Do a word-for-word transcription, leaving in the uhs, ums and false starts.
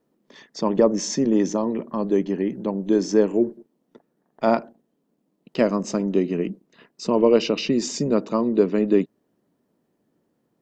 Si on regarde ici les angles en degrés, donc de zéro à quarante-cinq degrés. Si on va rechercher ici notre angle de vingt degrés,